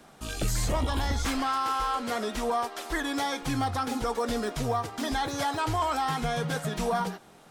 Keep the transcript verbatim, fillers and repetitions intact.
Bonga na heshima mnanijua, pili na hekima tangu mdogo nimekuwa, minalia na Mola na ebesi dua.